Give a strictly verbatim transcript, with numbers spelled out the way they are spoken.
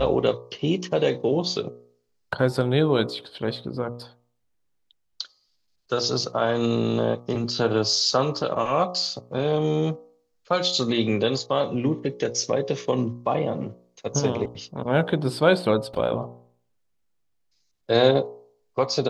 oder Peter der Große? Kaiser Nero hätte ich vielleicht gesagt. Das ist eine interessante Art, ähm, falsch zu liegen, denn es war Ludwig der Zweite von Bayern tatsächlich. Ja, okay, das weißt du als Bayer. Äh, Gott sei Dank.